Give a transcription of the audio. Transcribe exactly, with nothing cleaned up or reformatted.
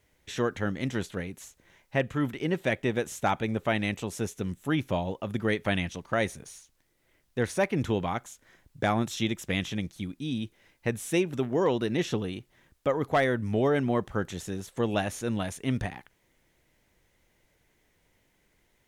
short-term interest rates had proved ineffective at stopping the financial system freefall of the Great Financial Crisis. Their second toolbox, balance sheet expansion and Q E, had saved the world initially, but required more and more purchases for less and less impact.